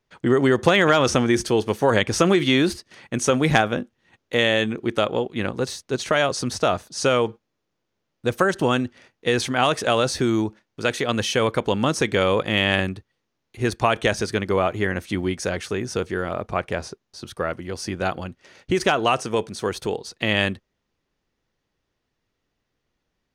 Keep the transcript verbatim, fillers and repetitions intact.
we were we were playing around with some of these tools beforehand because some we've used and some we haven't, and we thought, well, you know, let's let's try out some stuff. So the first one is from Alex Ellis, who was actually on the show a couple of months ago, and his podcast is going to go out here in a few weeks, actually. So if you're a podcast subscriber, you'll see that one. He's got lots of open source tools, and